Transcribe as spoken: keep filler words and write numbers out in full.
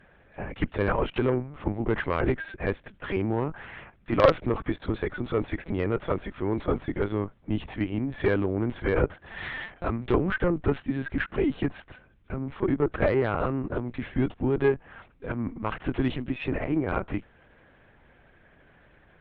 äh, gibt es eine Ausstellung von Hubert Schmalix, heißt Tremor. Die läuft noch bis zum sechsundzwanzigsten Jänner zweitausendfünfundzwanzig, also nichts wie hin, sehr lohnenswert. Ähm, der Umstand, dass dieses Gespräch jetzt ähm, vor über drei Jahren ähm, geführt wurde, ähm, macht es natürlich ein bisschen eigenartig.